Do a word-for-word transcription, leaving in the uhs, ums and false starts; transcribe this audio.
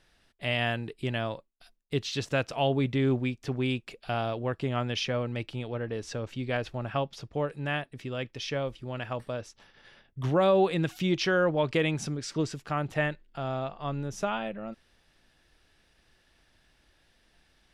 And, you know, it's just, that's all we do week to week, uh, working on the show and making it what it is. So if you guys want to help support in that, if you like the show, if you want to help us grow in the future while getting some exclusive content uh, on the side or on